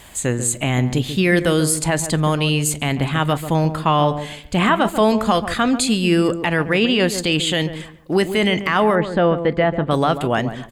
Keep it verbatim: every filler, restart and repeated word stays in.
And to hear those testimonies and to have a phone call, to have a phone call come to you at a radio station within an hour or so of the death of a loved one.